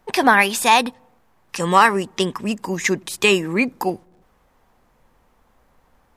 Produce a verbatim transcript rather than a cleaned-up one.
Kimahri said. Kimahri think Riku should stay Riku.